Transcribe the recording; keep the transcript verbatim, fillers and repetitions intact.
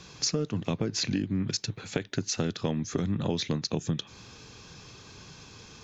Freizeit- und Arbeitsleben ist der perfekte Zeitraum für einen Auslandsaufenthalt.